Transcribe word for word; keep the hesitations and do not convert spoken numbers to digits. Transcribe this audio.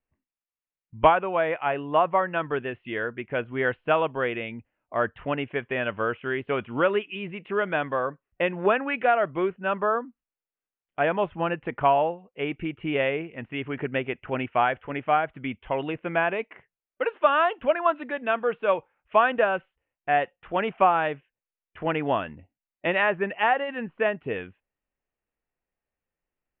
By the way, I love our number this year because we are celebrating our twenty-fifth anniversary. So it's really easy to remember. And when we got our booth number, I almost wanted to call A P T A and see if we could make it twenty-five twenty-five to be totally thematic. But it's fine. twenty-one's a good number. So find us at twenty-five twenty-one. And as an added incentive,